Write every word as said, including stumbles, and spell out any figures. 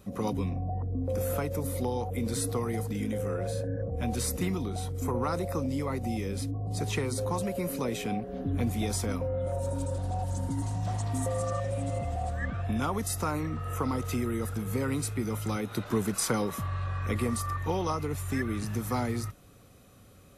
problem, the fatal flaw in the story of the universe, and the stimulus for radical new ideas such as cosmic inflation and V S L. Now it's time for my theory of the varying speed of light to prove itself against all other theories devised